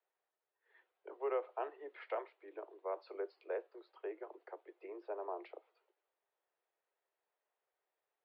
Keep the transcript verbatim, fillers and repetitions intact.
Er wurde auf Anhieb Stammspieler und war zuletzt Leistungsträger und Kapitän seiner Mannschaft.